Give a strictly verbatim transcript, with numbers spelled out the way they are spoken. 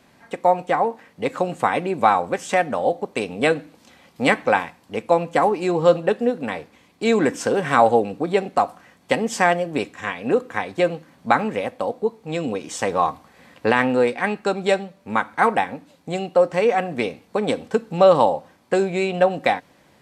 cho con cháu để không phải đi vào vết xe đổ của tiền nhân. Nhắc lại để con cháu yêu hơn đất nước này, yêu lịch sử hào hùng của dân tộc, tránh xa những việc hại nước hại dân, bắn rẽ tổ quốc như Ngụy Sài Gòn. Là người ăn cơm dân, mặc áo đảng, nhưng tôi thấy anh Viện có nhận thức mơ hồ, tư duy nông cạn.